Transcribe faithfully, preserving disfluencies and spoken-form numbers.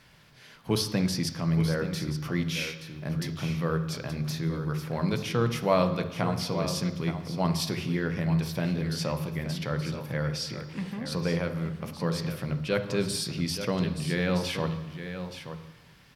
Hus thinks he's coming Hus there to preach there to and preach to convert and, and to reform the church, while the council is simply council wants to hear him defend himself against charges of heresy. Mm-hmm. So they have, of course, different objectives. He's thrown in jail short